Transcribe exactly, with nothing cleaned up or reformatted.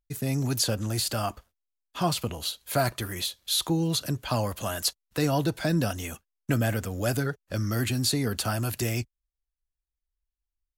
everything would suddenly stop. Hospitals, factories, schools, and power plants, they all depend on you. No matter the weather, emergency, or time of day,